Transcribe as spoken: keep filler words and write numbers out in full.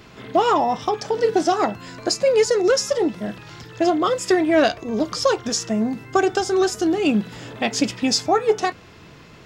Wow, how totally bizarre. This thing isn't listed in here. There's a monster in here that looks like this thing, but it doesn't list the name. Max H P is forty, attack